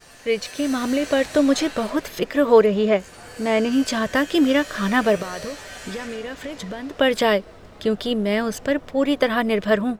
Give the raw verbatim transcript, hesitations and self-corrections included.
Fridge के मामले पर तो मुझे बहुत फिक्र हो रही है। मैं नहीं चाहता कि मेरा खाना बर्बाद हो या मेरा फ्रिज बंद पड़ जाए, क्योंकि मैं उस पर पूरी तरह निर्भर हूँ।